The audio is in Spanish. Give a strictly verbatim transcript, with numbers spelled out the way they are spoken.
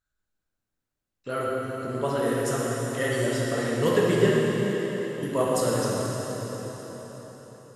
Claro, ¿cómo pasarías el examen? ¿Qué harías para que no te pillen y puedas pasar el examen?